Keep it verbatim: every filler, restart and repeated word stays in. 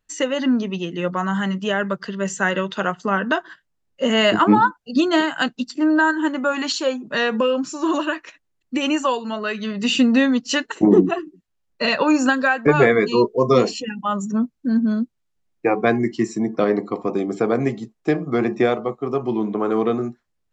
severim gibi geliyor bana, hani Diyarbakır vesaire o taraflarda. Ee, Hı hı. ama yine hani iklimden hani böyle şey e, bağımsız olarak deniz olmalı gibi düşündüğüm için Hı. e, o yüzden Değil mi? galiba Evet, e, o, o da yaşayamazdım. Hı hı. ya ben de kesinlikle aynı kafadayım. Mesela ben de gittim böyle Diyarbakır'da bulundum. Hani oranın